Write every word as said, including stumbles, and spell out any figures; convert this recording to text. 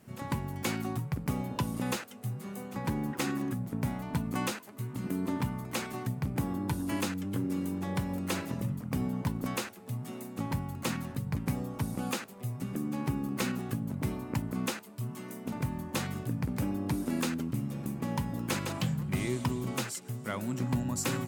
Pra onde rumo seu